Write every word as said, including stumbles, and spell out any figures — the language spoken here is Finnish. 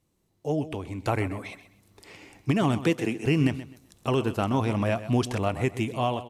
Outoihin tarinoihin. Minä olen Petri Rinne. Aloitetaan ohjelma ja muistellaan heti alkuun.